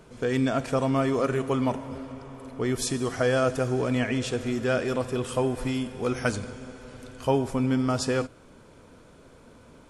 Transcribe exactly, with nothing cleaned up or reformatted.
فإن أكثر ما يؤرق المرء ويفسد حياته أن يعيش في دائرة الخوف والحزن، خوف مما سيكون